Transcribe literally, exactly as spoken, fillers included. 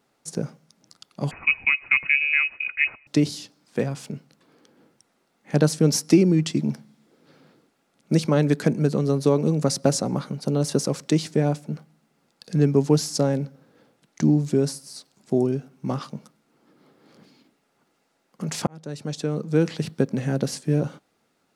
auch dich werfen. Herr, dass wir uns demütigen. Nicht meinen, wir könnten mit unseren Sorgen irgendwas besser machen, sondern dass wir es auf dich werfen, in dem Bewusstsein, du wirst's wohl machen. Und Vater, ich möchte wirklich bitten, Herr, dass wir